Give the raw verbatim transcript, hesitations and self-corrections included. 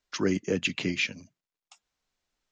rate education.